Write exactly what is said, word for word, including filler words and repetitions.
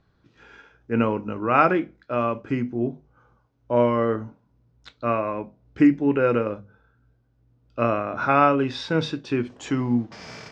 You know, neurotic uh, people are uh, people that are uh, highly sensitive to